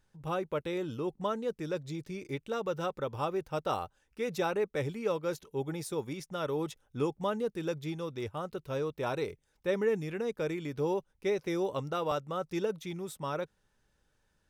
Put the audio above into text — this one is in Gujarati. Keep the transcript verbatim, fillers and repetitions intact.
વલ્લભભાઈ પટેલ લોકમાન્ય તિલકજીથી એટલા બધા પ્રભાવિત હતા કે જ્યારે પહેલી ઓગસ્ટ ઓગણીસસો વીસના રોજ લોકમાન્ય તિલકજીનો દેહાંત થયો ત્યારે તેમણે નિર્ણય કરી લીધો કે તેઓ અમદાવાદમાં તિલકજીનું સ્મારક